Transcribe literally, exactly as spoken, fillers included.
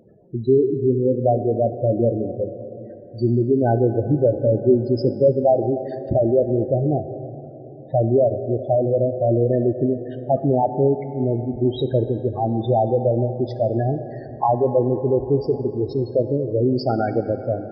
जो जिन्हें एक बार दो बार फेलियर मिलता है जिंदगी में आगे वही बढ़ता है। जो जिसे दस बार भी फेलियर मिलता है ना, फेलियर ये फेल हो रहे हैं फेल हो रहे हैं लेकिन अपने आप को एक एनर्जी बूस्ट करते हैं कि हाँ मुझे आगे बढ़ना है, कुछ करना है, आगे बढ़ने के लिए फिर से प्रिपरेशन करते हैं, वही इंसान आगे बढ़ता है।